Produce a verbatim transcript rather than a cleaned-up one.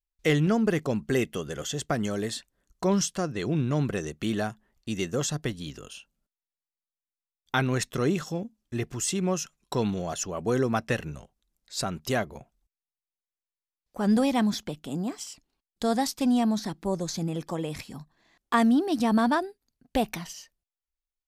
El nombre completo de los españoles consta de un nombre de pila y de dos apellidos. A nuestro hijo le pusimos como a su abuelo materno, Santiago. Cuando éramos pequeñas, todas teníamos apodos en el colegio. A mí me llamaban Pecas.